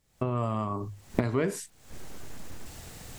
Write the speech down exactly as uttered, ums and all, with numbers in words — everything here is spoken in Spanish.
uh, después